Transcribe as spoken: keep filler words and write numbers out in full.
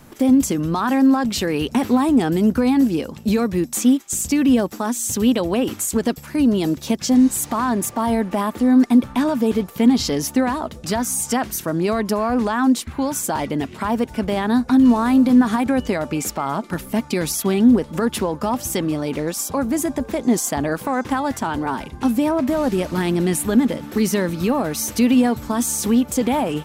Into modern luxury at Langham in Grandview. Your boutique Studio Plus suite awaits with a premium kitchen, spa-inspired bathroom, and elevated finishes throughout. Just steps from your door, lounge poolside in a private cabana, unwind in the hydrotherapy spa, perfect your swing with virtual golf simulators, or visit the fitness center for a Peloton ride. Availability at Langham is limited. Reserve your Studio Plus suite today